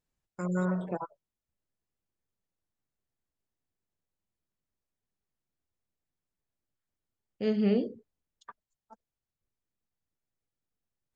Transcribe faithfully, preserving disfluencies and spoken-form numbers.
Ah, tá. Uhum.